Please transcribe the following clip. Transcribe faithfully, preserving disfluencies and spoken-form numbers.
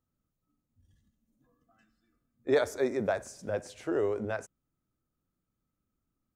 Yes, that's, that's true. And that's